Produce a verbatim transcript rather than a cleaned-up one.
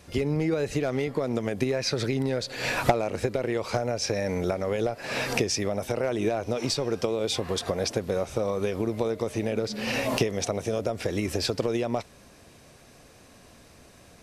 ¿Quién me iba a decir a mí cuando metía esos guiños a las recetas riojanas en la novela que se iban a hacer realidad, ¿no? Y sobre todo eso, pues con este pedazo de grupo de cocineros que me están haciendo tan feliz. Es otro día más